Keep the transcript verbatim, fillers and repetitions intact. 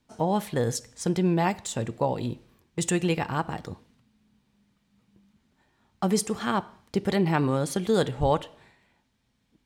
overfladisk som det mærketøj, du går i, hvis du ikke lægger arbejdet. Og hvis du har det på den her måde, så lyder det hårdt.